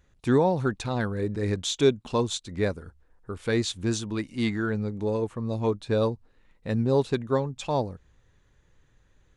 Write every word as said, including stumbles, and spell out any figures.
Through all her tirade, they had stood close together, her face visibly eager in the glow from the hotel, and Milt had grown taller.